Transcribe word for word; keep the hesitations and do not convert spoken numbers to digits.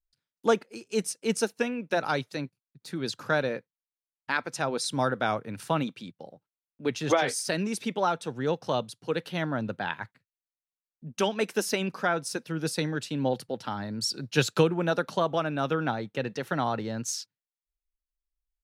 like it's it's a thing that I think, to his credit, Apatow was smart about in Funny People, which is right. just send these people out to real clubs, put a camera in the back. Don't make the same crowd sit through the same routine multiple times. Just go to another club on another night, get a different audience.